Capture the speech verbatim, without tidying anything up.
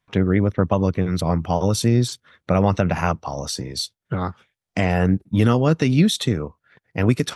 to agree with Republicans on policies, but I want them to have policies. Uh. And you know what? They used to. And we could